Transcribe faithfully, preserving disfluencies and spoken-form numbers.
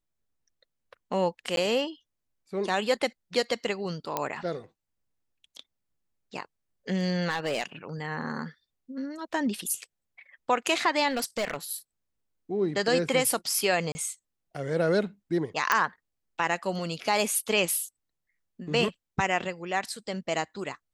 Ok. Son, Claro, yo te, yo te pregunto ahora. claro, Ya. Mm, a ver, una... No tan difícil. ¿Por qué jadean los perros? uy, Te doy tres pues, opciones. a ver, a ver, dime. Ya. A, para comunicar estrés. Ujú. B, para regular su temperatura.